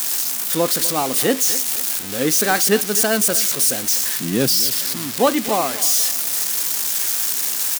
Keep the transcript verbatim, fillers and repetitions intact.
Klokslag twaalf hit. Luisteraarshit met zevenenzestig procent. Yes. Body Parts.